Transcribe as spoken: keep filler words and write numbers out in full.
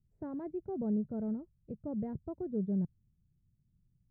ସାମାଜିକ ବନୀକରଣ ଏକ ବ୍ୟାପକ ଯୋଜନା।